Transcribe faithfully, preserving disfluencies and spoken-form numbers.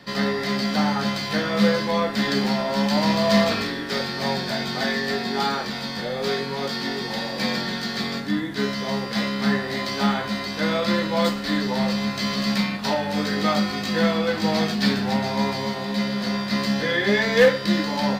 If you want